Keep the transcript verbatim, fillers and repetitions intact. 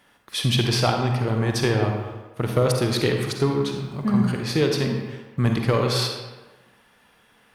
synes jeg, designet kan være med til at for det første skabe forståelse og konkretisere ting, men det kan også